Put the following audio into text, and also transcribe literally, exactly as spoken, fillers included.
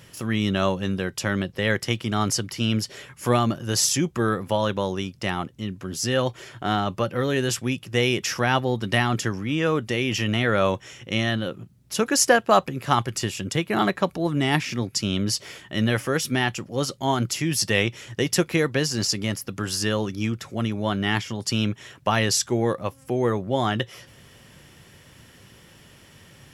three and oh in their tournament. They are taking on some teams from the Super Volleyball League down in Brazil. Uh, but earlier this week, they traveled down to Rio de Janeiro and uh, took a step up in competition, taking on a couple of national teams. In their first match was on Tuesday. They took care of business against the Brazil U twenty-one national team by a score of four to one.